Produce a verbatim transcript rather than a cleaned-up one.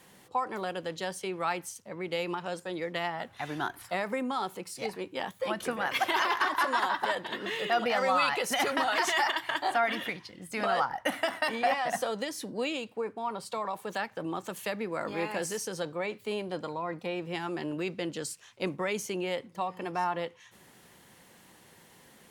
partner letter that Jesse writes every day, my husband, your dad. Every month. Every month, excuse yeah. me. Yeah, thank Once you. Once a month. Once a month. Yeah, That'll be every a lot. Every week is too much. It's already preaching. It's doing but, a lot. Yeah, so this week we want to start off with like the month of February yes. because this is a great theme that the Lord gave him, and we've been just embracing it, talking yes. about it.